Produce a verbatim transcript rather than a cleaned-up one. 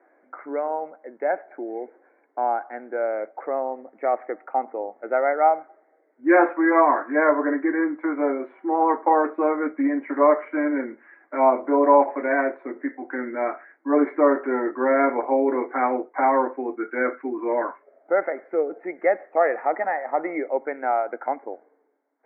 Chrome DevTools uh, and the Chrome JavaScript console. Is that right, Rob? Yes, we are. Yeah, we're going to get into the smaller parts of it, the introduction, and uh, build off of that so people can uh, really start to grab a hold of how powerful the DevTools are. Perfect. So to get started, how can I? How do you open uh, the console?